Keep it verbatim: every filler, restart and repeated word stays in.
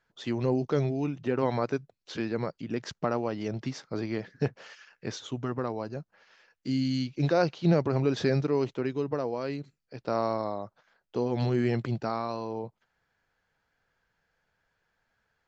Si uno busca en Google yerba mate, se llama Ilex paraguayentis, así que es súper paraguaya. Y en cada esquina, por ejemplo, el centro histórico del Paraguay, está todo muy bien pintado.